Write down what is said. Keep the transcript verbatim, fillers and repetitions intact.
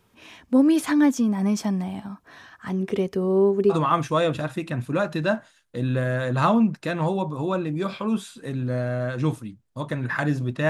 몸이 상하진 않으셨나요? 안 그래도 우리 قعدوا معاهم شويه مش عارف ايه. كان في الوقت ده ال- الهاوند كان هو هو اللي بيحرس ال- جوفري، هو كان الحارس بتاع